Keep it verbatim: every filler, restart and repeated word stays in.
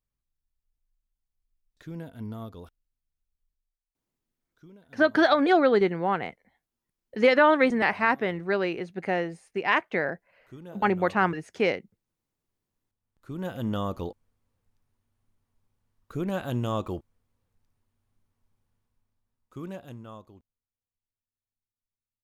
Kuna and Noggle. So, because O'Neill really didn't want it. The, the only reason that happened really is because the actor Kuna wanted more time with his kid. Kuna and Noggle. Kuna and Noggle. Kuna and Noggle.